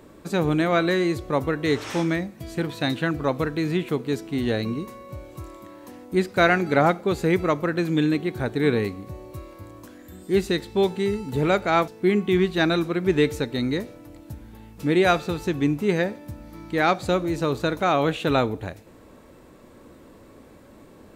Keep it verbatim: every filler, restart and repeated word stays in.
से होने वाले इस प्रॉपर्टी एक्सपो में सिर्फ सैंक्शन प्रॉपर्टीज़ ही शोकेस की जाएंगी। इस कारण ग्राहक को सही प्रॉपर्टीज़ मिलने की खातिरी रहेगी। इस एक्सपो की झलक आप पिन टीवी चैनल पर भी देख सकेंगे। मेरी आप सबसे विनती है कि आप सब इस अवसर का अवश्य लाभ उठाएं।